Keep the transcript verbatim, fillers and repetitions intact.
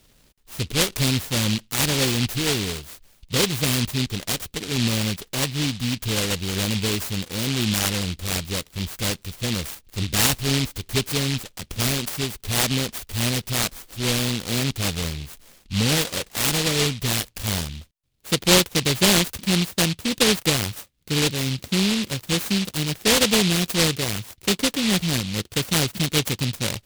Support comes from Adelaide Interiors. Their design team can expertly manage every detail of your renovation and remodeling project from start to finish. From bathrooms to kitchens, appliances, cabinets, countertops, flooring, and coverings. More at Adelaide dot com. Support for the Zest comes from People's Gas, delivering clean, efficient, and affordable natural gas for cooking at home with precise temperature control.